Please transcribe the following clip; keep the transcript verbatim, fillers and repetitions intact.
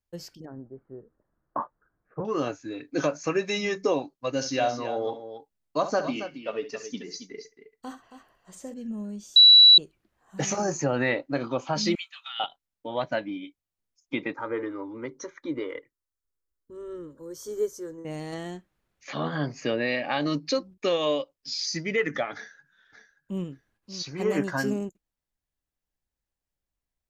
好きなんです。あ、そうなんですね。なんか、それで言うと、私、あの、わさびがめっちゃ好きでして。あ、わさびも美味しい。はそうでい。すよね。なんかこう、刺身とか、こうわさびつけて食べるのめっちゃ好きで。うん、美味しいですよね。そうなんですよね。あの、ちょっと、痺れる感。うん、うん、痺れ鼻る感。にツーン